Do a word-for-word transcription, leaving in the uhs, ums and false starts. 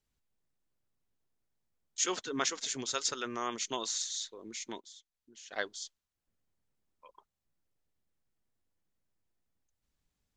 شفت ما شفتش المسلسل لان انا مش ناقص مش ناقص مش عاوز.